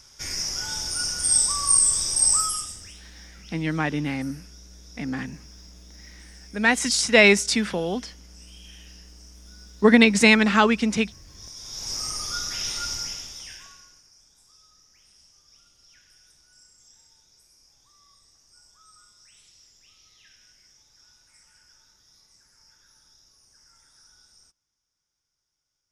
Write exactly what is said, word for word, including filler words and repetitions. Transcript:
In your mighty name, amen. The message today is twofold. We're going to examine how we can take